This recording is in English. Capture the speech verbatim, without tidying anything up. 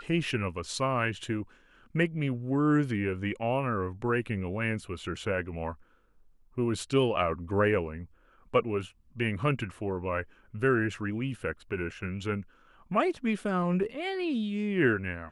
expectation of a size to make me worthy of the honor of breaking a lance with Sir Sagamore, who was still out grailing, but was being hunted for by various relief expeditions, and might be found any year now.